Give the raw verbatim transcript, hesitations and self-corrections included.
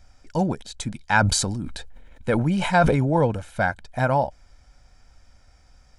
owe it to the absolute that we have a world effect at all.